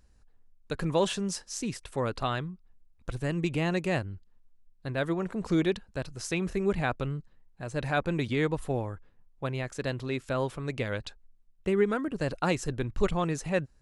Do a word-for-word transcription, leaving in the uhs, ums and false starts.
The convulsions ceased for a time, but then began again, and everyone concluded that the same thing would happen as had happened a year before, when he accidentally fell from the garret. They remembered that ice had been put on his head